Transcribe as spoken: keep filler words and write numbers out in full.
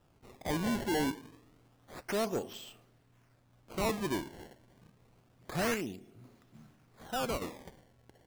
are usually struggles, tragedy, pain, heartache,